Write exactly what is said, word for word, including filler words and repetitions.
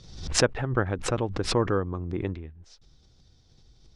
September had settled disorder among the Indians.